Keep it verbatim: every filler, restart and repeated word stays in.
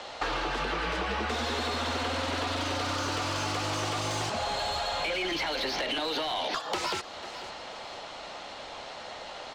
Alien intelligence that knows all.